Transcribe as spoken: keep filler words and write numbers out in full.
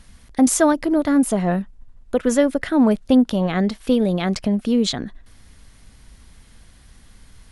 and so I could not answer her, but was overcome with thinking and feeling and confusion.